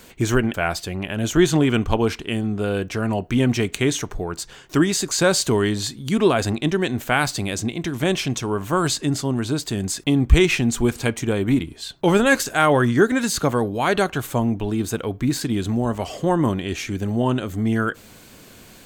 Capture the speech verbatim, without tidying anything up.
He's written fasting and has recently even published in the journal B M J Case Reports three success stories utilizing intermittent fasting as an intervention to reverse insulin resistance in patients with type two diabetes. Over the next hour, you're going to discover why Doctor Fung believes that obesity is more of a hormone issue than one of mere